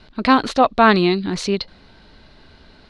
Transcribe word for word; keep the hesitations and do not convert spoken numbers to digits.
I can't stop banning, I said.